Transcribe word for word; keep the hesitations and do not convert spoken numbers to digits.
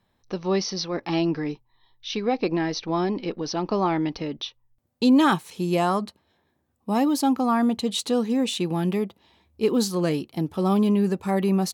The voices were angry. She recognized one. It was Uncle Armitage. "Enough!" he yelled. Why was Uncle Armitage still here, she wondered. It was late, and Polonia knew the party must